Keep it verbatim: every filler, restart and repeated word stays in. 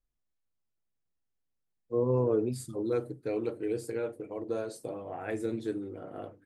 اه لسه والله كنت اقول لك لسه جاي في الحوار ده يا اسطى، عايز انزل